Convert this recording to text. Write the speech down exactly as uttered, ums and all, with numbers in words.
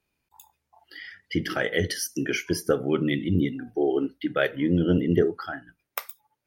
Die drei ältesten Geschwister wurden in Indien geboren, die beiden jüngeren in der Ukraine.